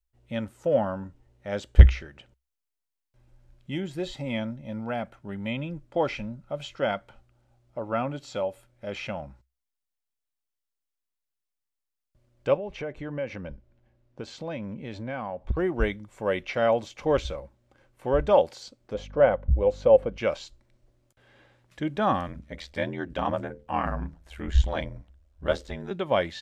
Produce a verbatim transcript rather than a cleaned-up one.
and form as pictured. Use this hand and wrap remaining portion of strap around itself as shown. Double check your measurement. The sling is now pre-rigged for a child's torso. For adults, the strap will self-adjust. To don, extend your dominant arm through sling, resting the device